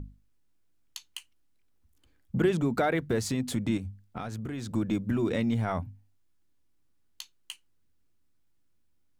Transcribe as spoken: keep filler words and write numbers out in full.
Breeze go carry person today as breeze go dey blow anyhow.